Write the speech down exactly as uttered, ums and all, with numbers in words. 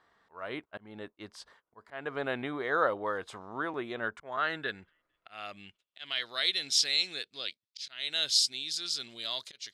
right? I mean, it, it's we're kind of in a new era where it's really intertwined. And um, am I right in saying that, like, China sneezes and we all catch a